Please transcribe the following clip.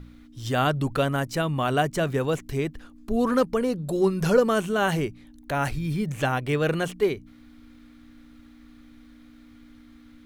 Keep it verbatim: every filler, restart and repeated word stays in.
या दुकानाच्या मालाच्या व्यवस्थेत पूर्णपणे गोंधळ माजला आहे, काहीही जागेवर नसते.